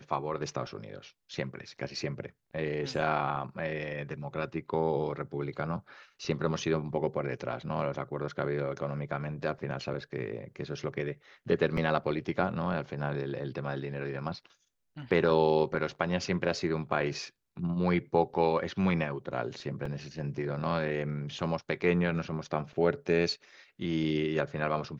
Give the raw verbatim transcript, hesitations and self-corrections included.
favor de Estados Unidos, siempre, casi siempre, eh, sea eh, democrático o republicano, siempre hemos ido un poco por detrás, ¿no? Los acuerdos que ha habido económicamente, al final sabes que, que eso es lo que de, determina la política, ¿no? Al final el, el tema del dinero y demás, pero, pero España siempre ha sido un país muy poco, es muy neutral siempre en ese sentido, ¿no? Eh, somos pequeños, no somos tan fuertes y, y al final vamos un